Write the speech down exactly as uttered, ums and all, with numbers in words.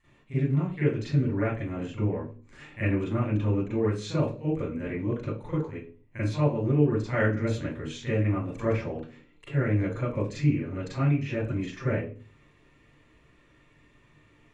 He did not hear the timid rapping on his door, and it was not until the door itself opened that he looked up quickly and saw the little retired dressmaker standing on the threshold, carrying a cup of tea on a tiny Japanese tray.